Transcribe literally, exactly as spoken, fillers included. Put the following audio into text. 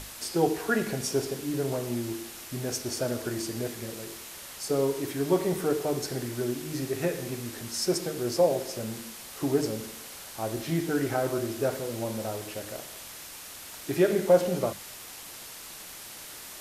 still pretty consistent even when you, you miss the center pretty significantly. So if you're looking for a club that's going to be really easy to hit and give you consistent results, and who isn't, uh, the G thirty Hybrid is definitely one that I would check out. If you have any questions about